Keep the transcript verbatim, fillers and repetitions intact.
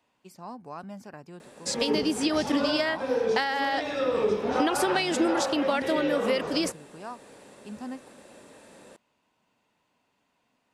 Ainda dizia outro dia, uh, não são bem os números que importam, a meu ver, podia ser.